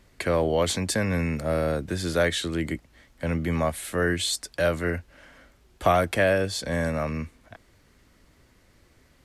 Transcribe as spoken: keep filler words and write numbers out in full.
Cal Washington, and uh, this is actually g- going to be my first ever podcast, and I'm